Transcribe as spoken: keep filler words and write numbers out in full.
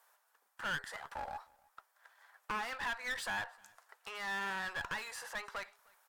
For example, I am happier set, and I used to think, like,